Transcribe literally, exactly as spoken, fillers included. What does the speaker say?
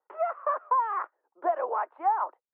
Better watch out.